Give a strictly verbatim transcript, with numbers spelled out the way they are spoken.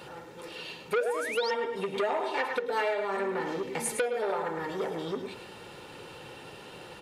This is one you don't have to buy a lot of money, uh, spend a lot of money, I mean.